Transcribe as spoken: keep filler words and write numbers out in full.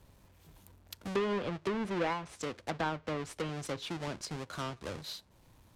being enthusiastic about those things that you want to accomplish.